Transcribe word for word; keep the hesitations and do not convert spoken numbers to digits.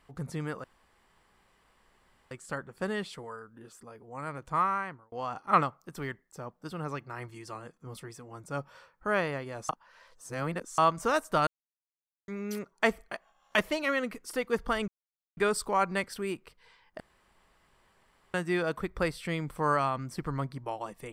we'll consume it like like start to finish, or just like one at a time, or what. I don't know. It's weird. So this one has like nine views on it, the most recent one. So hooray, I guess. So we um, so that's done. Mm, I I I think I'm gonna stick with playing Ghost Squad next week. I'm gonna do a quick play stream for um Super Monkey Ball, I think.